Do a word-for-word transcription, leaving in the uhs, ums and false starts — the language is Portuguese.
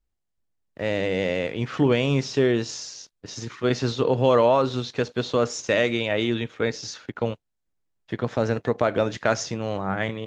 é, influencers, esses influencers horrorosos que as pessoas seguem aí, os influencers ficam, ficam fazendo propaganda de cassino online.